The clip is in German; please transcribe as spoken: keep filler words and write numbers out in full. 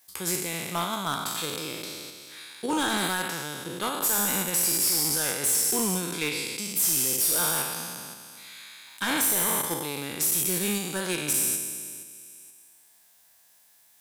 Präsident Mahama plädiert. Ohne eine weitere bedeutsame Investition sei es unmöglich, die Ziele zu erreichen. Eines der Hauptprobleme ist die geringe Überlebensrate.